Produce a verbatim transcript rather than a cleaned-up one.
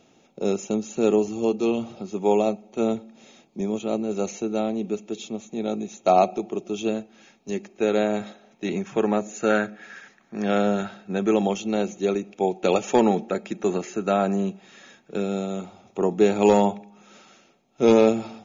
jsem se rozhodl zvolat mimořádné zasedání Bezpečnostní rady státu, protože některé ty informace nebylo možné sdělit po telefonu. Taky to zasedání proběhlo